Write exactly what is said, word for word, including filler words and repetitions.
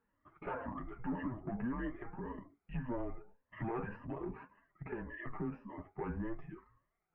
and the daughter of Bulgarian Emperor Ivan Vladislav became Empress of Byzantium.